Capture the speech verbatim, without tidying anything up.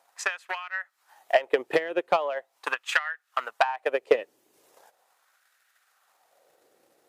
excess water, and compare the color to the chart on the back of the kit.